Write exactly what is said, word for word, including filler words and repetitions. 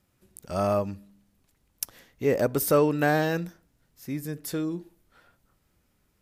Um, yeah, episode nine, season two.